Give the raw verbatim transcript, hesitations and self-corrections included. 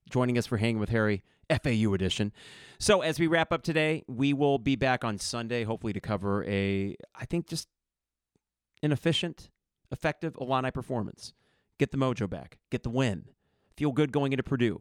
joining us for Hanging with Harry, F A U edition. So as we wrap up today, we will be back on Sunday, hopefully to cover a, I think, just an efficient, effective Illini performance. Get the mojo back. Get the win. Feel good going into Purdue.